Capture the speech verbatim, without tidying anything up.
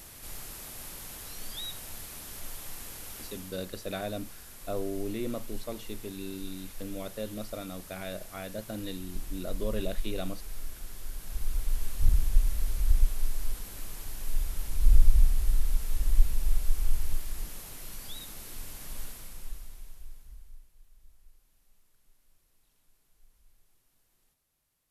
كسب كأس العالم، او ليه ما بتوصلش في ال- في المعتاد مثلا، او كعادة لل- للادوار الاخيرة مثلا.